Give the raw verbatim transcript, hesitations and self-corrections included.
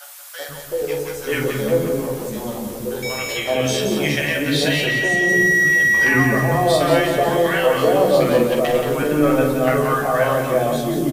Because you should have the same power on one side or ground on one side, depending on whether the power or ground goes.